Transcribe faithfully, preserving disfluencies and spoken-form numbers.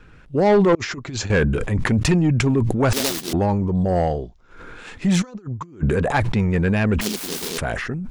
Waldo shook his head and continued to look west along the mall. He's rather good at acting in an amateur fashion,